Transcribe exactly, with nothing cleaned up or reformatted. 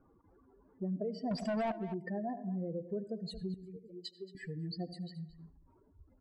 La empresa estaba ubicada en el aeropuerto de Springfield, en Springfield, Massachusetts.